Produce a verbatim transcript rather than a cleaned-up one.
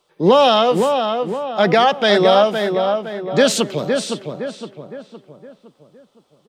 Love, love, love agape, agape love, love, love, discipline, discipline, discipline, discipline, discipline, discipline.